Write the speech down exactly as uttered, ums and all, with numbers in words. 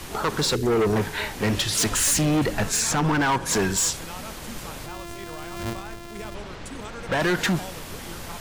purpose of your life than to succeed at someone else's. Better to